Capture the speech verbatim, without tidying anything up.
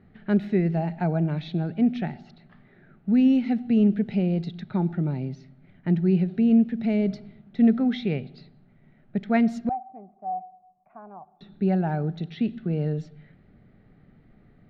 and further our national interest. We have been prepared to compromise, and we have been prepared to negotiate. But Westminster cannot be allowed to treat Wales